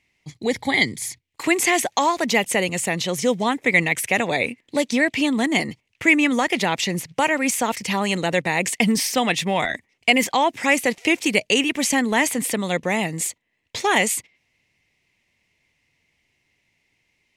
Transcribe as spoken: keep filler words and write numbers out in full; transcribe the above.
with Quince. Quince has all the jet-setting essentials you'll want for your next getaway, like European linen, premium luggage options, buttery soft Italian leather bags, and so much more. And is all priced at fifty to eighty percent less than similar brands. Plus,